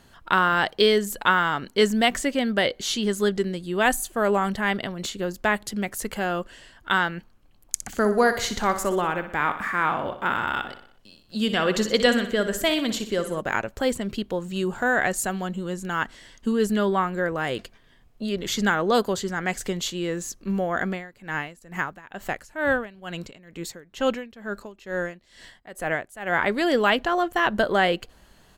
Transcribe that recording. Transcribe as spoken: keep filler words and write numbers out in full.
uh, is um, is Mexican, but she has lived in the U S for a long time. And when she goes back to Mexico um, for work, she talks a lot about how, uh, you know, it just it doesn't feel the same, and she feels a little bit out of place, and people view her as someone who is not, who is no longer like, you know, she's not a local, she's not Mexican, she is more Americanized, and how that affects her and wanting to introduce her children to her culture and et cetera, et cetera. I really liked all of that, but like,